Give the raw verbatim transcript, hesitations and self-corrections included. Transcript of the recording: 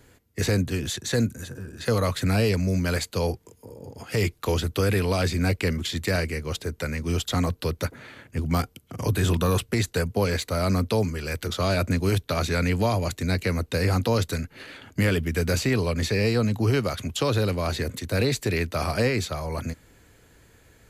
Ja sen, sen seurauksena ei ole mun mielestä ole heikkous, että on erilaisia näkemyksiä jääkiekosta, että niin kuin just sanottu, että niin kuin mä otin sulta tuossa pisteen pois tai annoin Tommille, että kun sä ajat niin kuin yhtä asiaa niin vahvasti näkemättä ihan toisten mielipiteitä silloin, niin se ei ole niin kuin hyväksi, mutta se on selvä asia, että sitä ristiriitaahan ei saa olla. Niin